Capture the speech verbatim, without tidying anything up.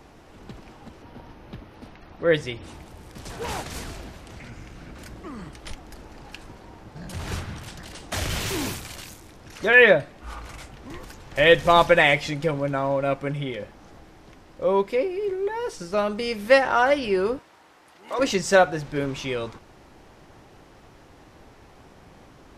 Where is he? Yeah! Head popping action going on up in here. Okay, last zombie, where are you? Probably should set up this boom shield.